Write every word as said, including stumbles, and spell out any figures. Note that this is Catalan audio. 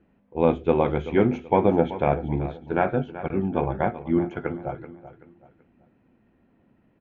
Les delegacions poden estar administrades per un delegat i un secretari.